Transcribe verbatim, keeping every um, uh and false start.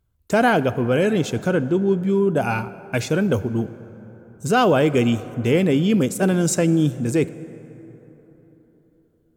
Tara ga Fabrairun shekarar dubu biyu da ashirin da hudu, za a waye gari da yanayi mai tsananin sanyi da zai